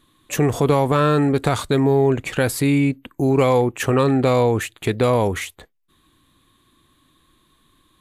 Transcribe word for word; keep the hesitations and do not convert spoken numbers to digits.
چون خداوند به تخت ملک رسید او را چنان داشت که داشت.